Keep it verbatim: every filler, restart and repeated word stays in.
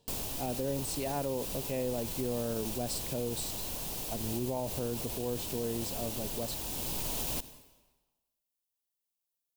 Uh, they're in Seattle. Okay, like your West Coast. I mean, we've all heard the horror stories of like West